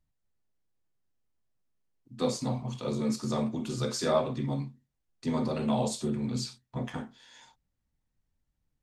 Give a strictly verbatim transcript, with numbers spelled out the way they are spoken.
das noch macht. Also insgesamt gute sechs Jahre, die man, die man dann in der Ausbildung ist. Okay.